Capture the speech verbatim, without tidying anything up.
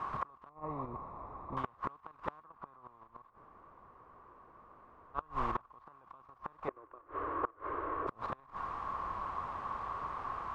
y, y explota el carro, pero no sé. Y las cosas le pasan a hacer que no pasan.